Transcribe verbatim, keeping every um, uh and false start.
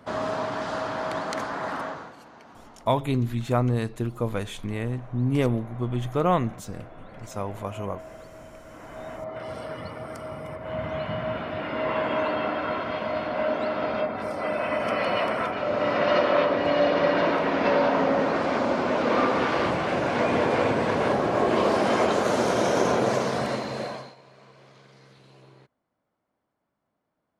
Ogień widziany tylko we śnie nie mógłby być gorący, zauważyła.